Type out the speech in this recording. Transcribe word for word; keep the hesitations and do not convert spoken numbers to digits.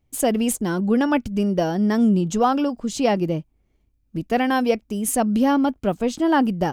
ಸರ್ವಿಸ್‌ನ ಗುಣಮಟ್ಟದಿಂದ್ ನಂಗ್ ನಿಜ್ವಾಗ್ಲೂ ಖುಷಿ ಆಗಿದೆ. ವಿತರಣಾ ವ್ಯಕ್ತಿ ಸಭ್ಯ ಮತ್ ಪ್ರೊಫೆಷನಲ್ ಆಗಿದ್ದ.